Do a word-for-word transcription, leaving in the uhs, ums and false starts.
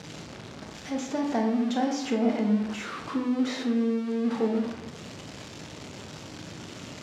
Esther Tan, Joyce Jue and Khoo Sui Hoe.